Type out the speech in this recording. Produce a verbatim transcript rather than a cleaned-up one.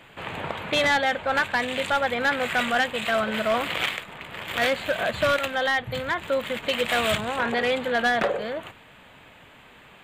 டீனாவில் எடுத்தோன்னா கண்டிப்பாக பார்த்தீங்கன்னா நூற்றம்பது ரூபா கிட்ட வந்துடும். அதே ஷோ ஷோரூம்லலாம் எடுத்திங்கன்னா டூ ஃபிஃப்டி கிட்ட வரும். அந்த ரேஞ்சில் தான் இருக்குது.